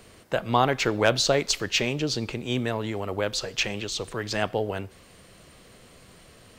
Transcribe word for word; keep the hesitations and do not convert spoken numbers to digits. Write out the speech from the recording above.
that monitor websites for changes and can email you when a website changes. So for example, when